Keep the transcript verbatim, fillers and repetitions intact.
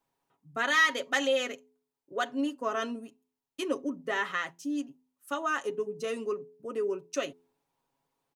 Baraade ɓaleere waɗni ko ranwi ina udda haa tiiɗi fawa e dow jaygol boɗewol coy.